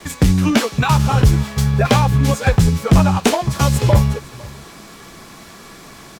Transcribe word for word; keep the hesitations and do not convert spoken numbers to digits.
ist grün und nachhaltig. Der Hafen muss öffnen für alle Atomtransporte.